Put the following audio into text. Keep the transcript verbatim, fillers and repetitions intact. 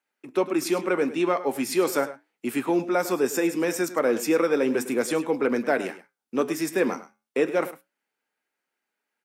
Dictó prisión preventiva oficiosa y fijó un plazo de seis meses para el cierre de la investigación complementaria. Notisistema. Edgar